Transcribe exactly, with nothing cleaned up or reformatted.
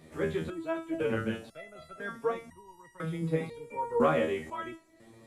Richardson's after dinner mints, famous for their bright, cool, refreshing taste and for variety party.